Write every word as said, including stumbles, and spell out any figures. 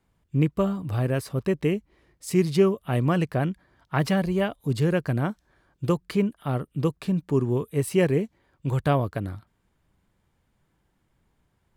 ᱱᱤᱯᱟᱦ virus ᱦᱚᱛᱮᱛᱮ ᱥᱤᱨᱡᱟᱹᱣ ᱟᱭᱢᱟ ᱞᱮᱠᱟᱱ ᱟᱡᱟᱨ ᱨᱮᱭᱟᱜ ᱩᱡᱷᱟᱹᱨ ᱟᱠᱟᱱᱟ ᱫᱚᱠᱷᱤᱱ ᱟᱨ ᱫᱚᱠᱷᱤᱱᱼᱯᱩᱨᱵᱚ ᱮᱥᱤᱭᱟ ᱨᱮ ᱜᱷᱚᱴᱟᱣ ᱟᱠᱟᱱᱟ ᱾